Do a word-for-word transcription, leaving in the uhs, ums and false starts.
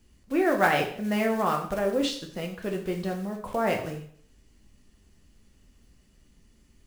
We are right and they are wrong, but I wish the thing could have been done more quietly.